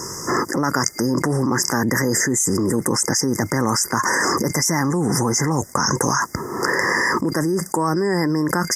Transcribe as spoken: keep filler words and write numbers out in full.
lakattiin puhumasta Dreyfusin jutusta siitä pelosta, että Saint-Loup voisi loukkaantua. Mutta viikkoa myöhemmin kaksi